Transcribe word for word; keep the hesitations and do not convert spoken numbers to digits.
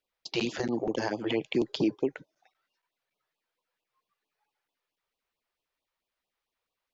Stephen would have let you keep it.